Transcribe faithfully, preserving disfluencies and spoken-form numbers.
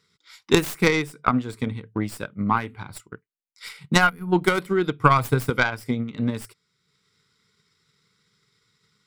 In this case, I'm just going to hit reset my password. Now, it will go through the process of asking, in this case,